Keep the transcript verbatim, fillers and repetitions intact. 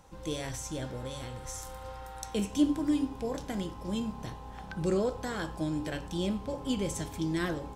de Asia Borealis. El tiempo no importa ni cuenta, brota a contratiempo y desafinado,